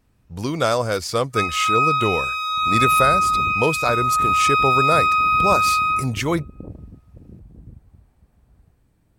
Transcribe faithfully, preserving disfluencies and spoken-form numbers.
Blue Nile has something she'll adore. Need it fast? Most items can ship overnight. Plus, enjoy